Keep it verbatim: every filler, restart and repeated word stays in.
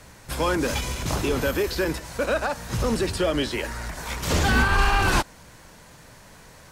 Freunde, die unterwegs sind, um sich zu amüsieren.